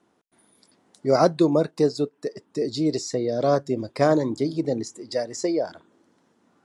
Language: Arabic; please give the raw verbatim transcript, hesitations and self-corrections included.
يعد مركز تأجير السيارات مكانا جيدا لاستئجار سيارة.